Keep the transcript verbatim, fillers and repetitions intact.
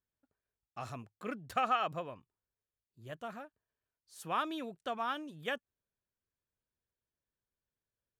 अहं क्रुद्धः अभवम् यतः स्वामी उक्तवान् यत्